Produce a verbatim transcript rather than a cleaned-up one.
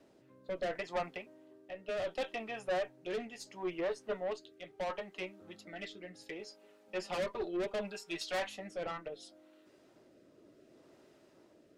So that is one thing. And the other thing is that during these two years, the most important thing which many students face is how to overcome these distractions around us.